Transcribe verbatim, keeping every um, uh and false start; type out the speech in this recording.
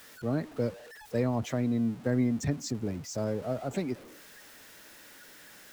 right? But they are training very intensively. So I, I think it,